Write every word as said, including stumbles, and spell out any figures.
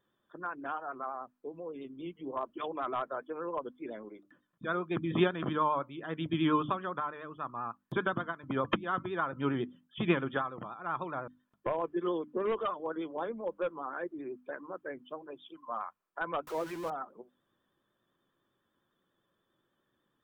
ခဏနားတာလားဘုံမို့ရင်မြေပြူဟာပြောင်းတာလားဒါကျွန်တော်တို့ကမသိနိုင်ဘူးလေဆရာတို့ K P C ကနေပြီးတော့ဒီ I D P တွေကိုစောင့်ရှောက်ထားတဲ့ဥစ္စာမှာစစ်တပ်ဘက်ကနေပြီးတော့ဖိအားပေးတာမျိုးတွေရှိတယ်လို့ကြားလို့ပါအဲ့ဒါဟုတ်လားဘာလို့ဒီလိုတို့ကဟိုဒီဝိုင်းမော်ဘက်မှာအဲ့ဒီတိုင်မတိုင်ချောင်းနေရှိမှာအဲ့မှာတော်ဒီမှာ